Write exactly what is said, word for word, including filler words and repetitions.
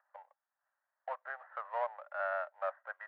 Один сезон е, на стабільній